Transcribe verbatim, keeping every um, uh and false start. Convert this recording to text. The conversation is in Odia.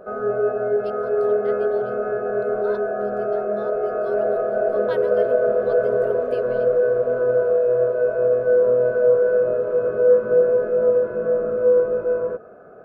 ଏକ ଥଣ୍ଡା ଦିନରେ ଧୂଆଁ ଉଠୁଥିବା କପେ ଗରମ କୋକୋ ପାନ କଲେ ମୋତେ ତୃପ୍ତି ମିଳେ।